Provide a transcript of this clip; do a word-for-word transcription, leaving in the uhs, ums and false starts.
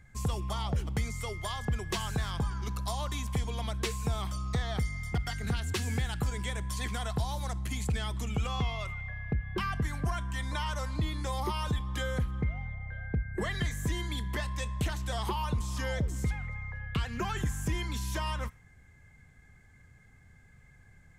So wild, I've been so wild, it's been a while now. Look at all these people on my dick now. Yeah, back in high school, man, I couldn't get a chick. Now they all want a piece now, good lord. I've been working, I don't need no holiday. When they see me back, they catch the Harlem shakes. I know you see me shining.